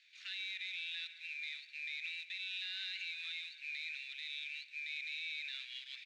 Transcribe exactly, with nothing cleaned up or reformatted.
خير لكم يؤمن بالله ويؤمن للمؤمنين ورحمة